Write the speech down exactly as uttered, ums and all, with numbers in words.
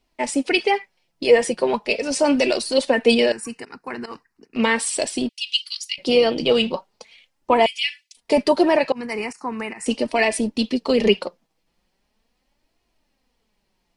así frita. Y es así como que esos son de los dos platillos así que me acuerdo más así típicos de aquí de donde yo vivo. Por allá, ¿qué tú qué me recomendarías comer así que fuera así típico y rico?